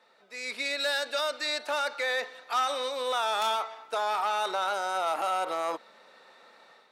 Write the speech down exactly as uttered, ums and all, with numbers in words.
দিলে যদি থাকে আল্লাহ তাআলা